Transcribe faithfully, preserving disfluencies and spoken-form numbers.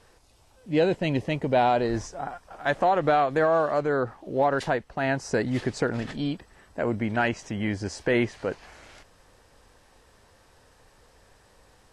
The other thing to think about is uh, I thought about there are other water type plants that you could certainly eat. That would be nice to use the space, but